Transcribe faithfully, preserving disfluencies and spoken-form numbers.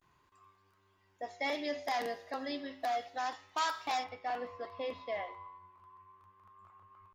The stadium itself is commonly referred to as Parkhead because of its location.